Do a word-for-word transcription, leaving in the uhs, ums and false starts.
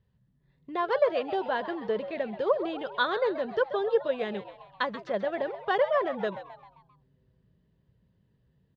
నవల రెండో భాగం దొరికడంతో నేను ఆనందంతో పొంగిపోయాను. అది చదవడం పరమానందం.